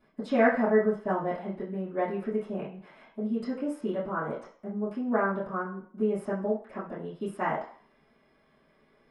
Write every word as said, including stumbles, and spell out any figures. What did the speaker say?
A chair covered with velvet had been made ready for the king, and he took his seat upon it, and looking round upon the assembled company, he said,